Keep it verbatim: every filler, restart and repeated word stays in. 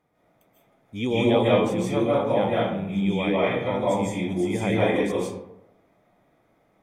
以往有唔少香港人誤以為香港似乎只係一個